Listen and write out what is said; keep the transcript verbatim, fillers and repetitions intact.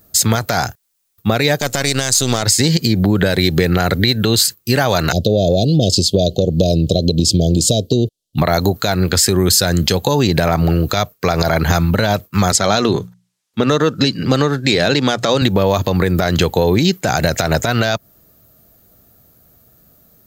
semata. Maria Katarina Sumarsih, ibu dari Bernardinus Irawan atau Wawan, mahasiswa korban tragedi Semanggi satu, meragukan keseriusan Jokowi dalam mengungkap pelanggaran H A M berat masa lalu. Menurut menurut dia, lima tahun di bawah pemerintahan Jokowi tak ada tanda-tanda